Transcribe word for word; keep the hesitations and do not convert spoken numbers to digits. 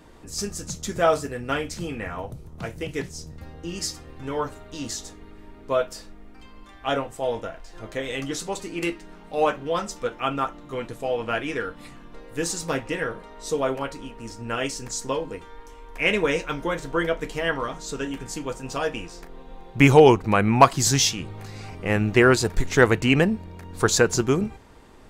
Since it's two thousand nineteen now, I think it's east, northeast, but I don't follow that, okay? And you're supposed to eat it all at once, but I'm not going to follow that either. This is my dinner, so I want to eat these nice and slowly. Anyway, I'm going to bring up the camera so that you can see what's inside these. Behold my makizushi, and there's a picture of a demon for Setsubun.